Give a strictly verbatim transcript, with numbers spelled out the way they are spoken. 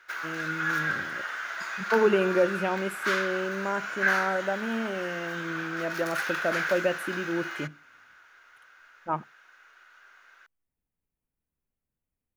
Ehm, bowling, ci siamo messi in macchina da me e abbiamo ascoltato un po' i pezzi di tutti. No.